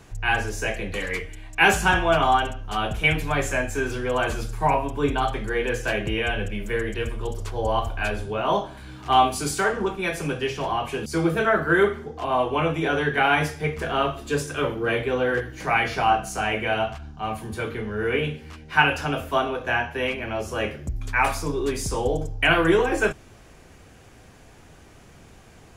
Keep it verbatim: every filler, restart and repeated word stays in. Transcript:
as a secondary. As time went on, uh, came to my senses and realized it's probably not the greatest idea and it'd be very difficult to pull off as well. Um, so started looking at some additional options. So within our group, uh, one of the other guys picked up just a regular tri-shot Saiga um, from Tokyo Marui. Had a ton of fun with that thing and I was like, absolutely sold. And I realized that